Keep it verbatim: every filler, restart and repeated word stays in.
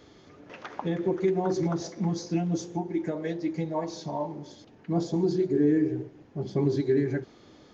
É porque nós mostramos publicamente quem nós somos. Nós somos igreja, nós somos igreja